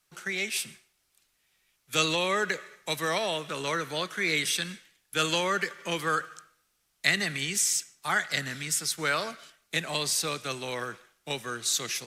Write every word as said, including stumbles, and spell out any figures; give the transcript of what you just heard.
creation. The Lord over all, the Lord of all creation, the Lord over enemies, our enemies as well, and also the Lord over social